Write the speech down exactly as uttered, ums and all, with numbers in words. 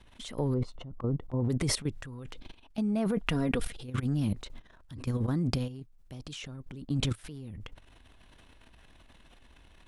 She always chuckled over this retort and never tired of hearing it, until one day Betty sharply interfered.